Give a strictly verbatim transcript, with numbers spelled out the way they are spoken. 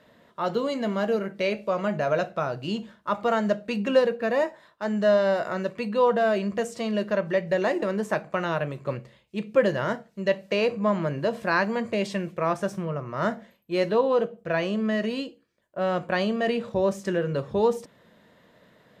அதுவும் இந்த மாதிரி ஒரு டேப்பாமல் டெவலப் ஆகி அப்புறம் அந்த பிக்கில் இருக்கிற அந்த அந்த பிக்கோட இன்டெஸ்டைனில் இருக்கிற பிளட்டெல்லாம் இதை வந்து சக் பண்ண ஆரம்பிக்கும். இப்படி தான் இந்த டேப் பாம் வந்து ஃப்ராக்மெண்டேஷன் ப்ராசஸ் மூலமாக ஏதோ ஒரு ப்ரைமரி ப்ரைமரி ஹோஸ்டிலிருந்து ஹோஸ்ட்